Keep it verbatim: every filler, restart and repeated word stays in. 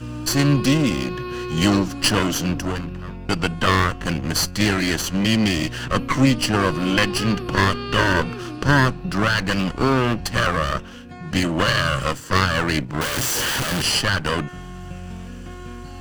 Indeed, you've chosen to encounter the dark and mysterious Mimi, a creature of legend, part dog, part dragon, all terror. Beware her fiery breath and shadowed